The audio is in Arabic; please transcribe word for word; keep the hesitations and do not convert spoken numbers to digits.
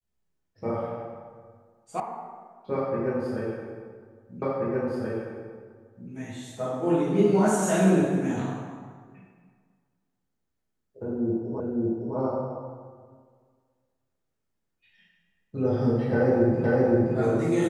صح. صح، إجابة صحيحة. صح، إجابة صحيحة. ماشي، طب قول لي مين مؤسس علم الاجتماع؟ الاجتماع. لا، مش عارف دي، مش عارف دي خالص. هديك